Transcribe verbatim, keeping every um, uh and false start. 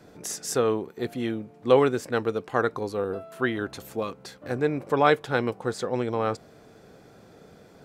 So if you lower this number, the particles are freer to float. And then for lifetime, of course, they're only going to last